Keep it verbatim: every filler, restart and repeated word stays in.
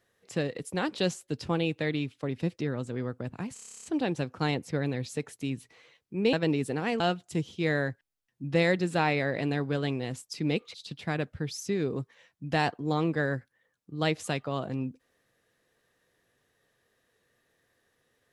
To, it's not just the twenty, thirty, forty, fifty year olds that we work with. I sometimes have clients who are in their sixties, maybe seventies, and I love to hear their desire and their willingness to make, to try to pursue that longer life cycle and